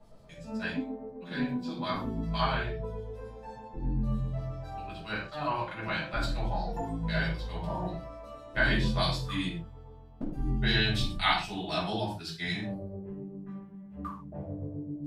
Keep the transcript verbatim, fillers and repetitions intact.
It's insane. Okay, so wow, bye. What was weird? Oh, anyway, let's go home. Okay, let's go home. Okay, so that's the first actual level of this game.